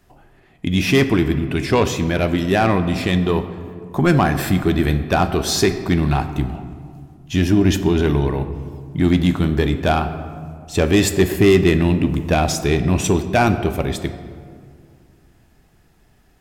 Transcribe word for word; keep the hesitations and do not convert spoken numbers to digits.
I discepoli, veduto ciò, si meravigliarono dicendo: come mai il fico è diventato secco in un attimo? Gesù rispose loro: io vi dico in verità, se aveste fede e non dubitaste, non soltanto fareste